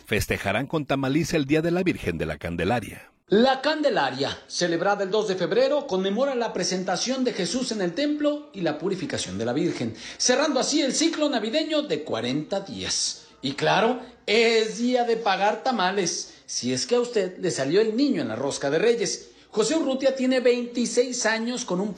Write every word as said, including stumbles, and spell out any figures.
Festejarán con tamaliz el Día de la Virgen de la Candelaria. La Candelaria, celebrada el dos de febrero, conmemora la presentación de Jesús en el templo y la purificación de la Virgen, cerrando así el ciclo navideño de cuarenta días. Y claro, es día de pagar tamales, si es que a usted le salió el niño en la rosca de Reyes. José Urrutia tiene veintiséis años con un